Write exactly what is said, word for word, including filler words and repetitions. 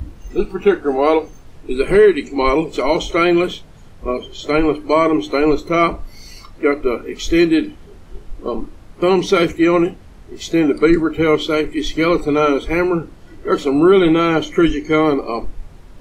This particular model is a Heritage model. It's all stainless, uh, stainless bottom, stainless top. Got the extended um, thumb safety on it, extended beaver tail safety, skeletonized hammer. There's some really nice Trijicon uh,